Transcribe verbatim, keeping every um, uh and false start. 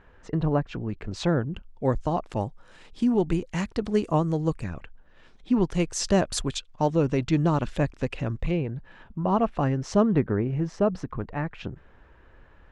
is intellectually concerned or thoughtful, he will be actively on the lookout. He will take steps which, although they do not affect the campaign, modify in some degree his subsequent action.